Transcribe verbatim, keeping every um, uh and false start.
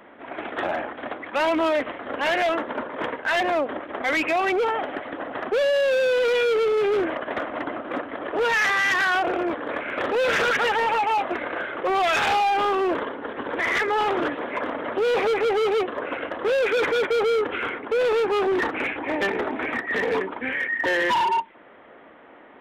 Vamos! Otto! Otto! Are we going yet? Woo! Wow! Wow! Vamos!